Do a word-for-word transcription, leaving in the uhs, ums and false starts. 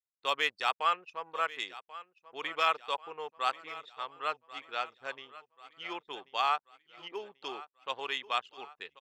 তবে জাপান সম্রাটের পরিবার তখনও প্রাচীন সাম্রাজ্যিক রাজধানী কিয়োটো বা কিয়োতো শহরেই বাস করতেন।